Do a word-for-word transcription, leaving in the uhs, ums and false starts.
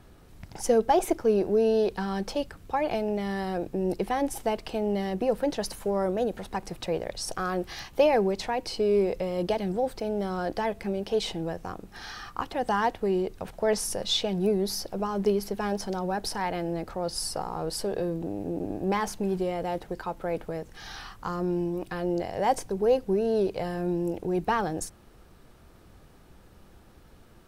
So basically, we uh, take part in uh, events that can uh, be of interest for many prospective traders, and there we try to uh, get involved in uh, direct communication with them. After that, we of course uh, share news about these events on our website and across uh, so, uh, mass media that we cooperate with, um, and that's the way we um, we balance.